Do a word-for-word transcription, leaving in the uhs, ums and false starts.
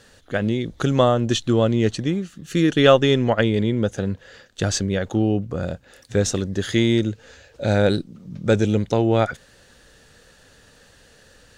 يعني كل ما ندش ديوانيه كذي في رياضيين معينين مثلا جاسم يعقوب، فيصل الدخيل، بدر المطوع.